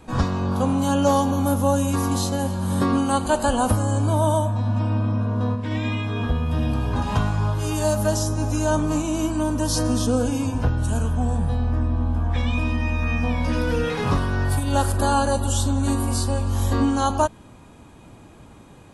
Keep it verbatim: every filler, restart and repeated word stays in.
Το μυαλό μου με βοήθησε να καταλαβαίνω. Οι ευαίσθητοι αμήνονται στη ζωή κι αργούν. Κι η λαχτάρα του συνήθισε να